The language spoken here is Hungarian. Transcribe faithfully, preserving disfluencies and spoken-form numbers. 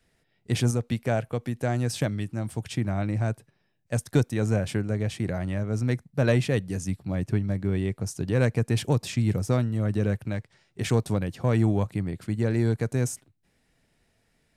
és ez a Picard kapitány, ez semmit nem fog csinálni, hát ezt köti az elsődleges irányelv, ez még bele is egyezik majd, hogy megöljék azt a gyereket, és ott sír az anyja a gyereknek, és ott van egy hajó, aki még figyeli őket, ezt